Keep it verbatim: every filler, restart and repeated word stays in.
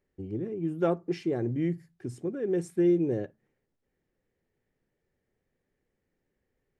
ilgili. yüzde altmışı yani büyük kısmı da mesleğinle